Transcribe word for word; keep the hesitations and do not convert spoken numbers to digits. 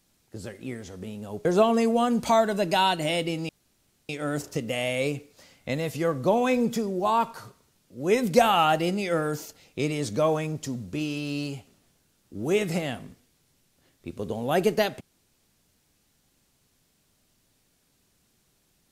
because their ears are being opened. There's only one part of the Godhead in the earth today, and if you're going to walk with God in the earth, it is going to be with him. People don't like it that